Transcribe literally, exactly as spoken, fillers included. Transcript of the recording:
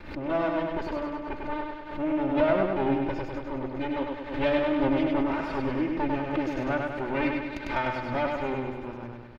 nuevamente solamente fue un nublado que ahorita se está convirtiendo ya en un domingo más soleadito, ya empieza a sonar por ahí a sonar por